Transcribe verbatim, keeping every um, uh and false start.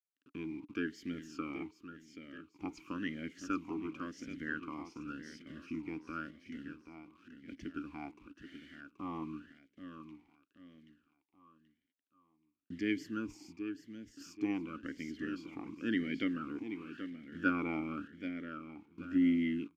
And Dave Smith's, uh, Dave Smith's, uh, that's funny. I've that's said Libertas and Veritas in this. And if you get that, if you get that, a tip of the hat. A tip of the hat. Um, um, um, Dave Smith's, Dave Smith's stand-up, I think, is racist. Anyway, it doesn't matter. Anyway, it doesn't matter. That, uh, that, uh, the